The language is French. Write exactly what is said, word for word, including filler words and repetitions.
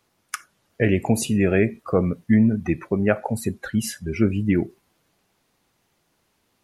Elle est considérée comme une des premières conceptrices de jeux vidéo.